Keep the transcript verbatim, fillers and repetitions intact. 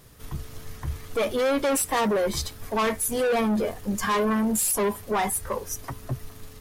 The year they established Fort Zeelandia on Taiwan's southwest coast.